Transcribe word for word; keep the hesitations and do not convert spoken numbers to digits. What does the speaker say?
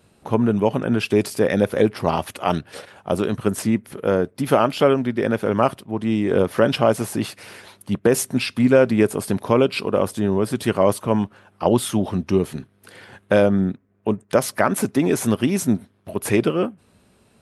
kommenden Wochenende steht der N F L-Draft an. Also im Prinzip äh, die Veranstaltung, die die N F L macht, wo die äh, Franchises sich die besten Spieler, die jetzt aus dem College oder aus der University rauskommen, aussuchen dürfen. Ähm, und das ganze Ding ist ein Riesenprozedere.